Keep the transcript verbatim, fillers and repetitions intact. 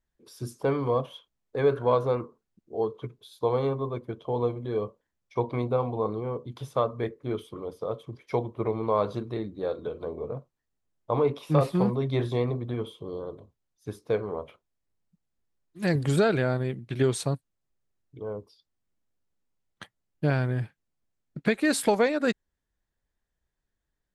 Sistemi var. Evet, bazen o Türk Slovanya'da da kötü olabiliyor. Çok miden bulanıyor. iki saat bekliyorsun mesela. Çünkü çok durumun acil değil diğerlerine göre. Ama iki Hı saat hı. sonunda gireceğini biliyorsun yani. Sistemi var. E, güzel yani biliyorsan. Evet. Yani. Peki Slovenya'da